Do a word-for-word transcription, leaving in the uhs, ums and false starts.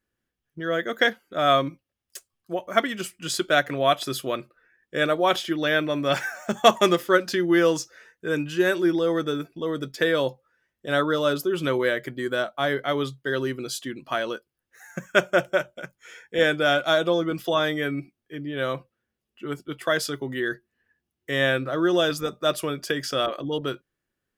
And you're like, okay, um, well, how about you just just sit back and watch this one? And I watched you land on the on the front two wheels, and then gently lower the lower the tail. And I realized there's no way I could do that. I, I was barely even a student pilot, and uh, I had only been flying in in you know with, with tricycle gear. And I realized that that's when it takes a, a little bit